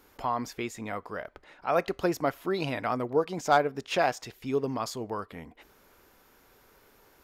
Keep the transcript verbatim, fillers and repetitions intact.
palms facing out grip. I like to place my free hand on the working side of the chest to feel the muscle working.